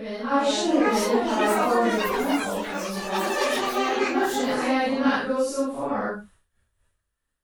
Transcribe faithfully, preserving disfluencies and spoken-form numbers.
I shouldn't have been powerful and beautiful. I did not go so far.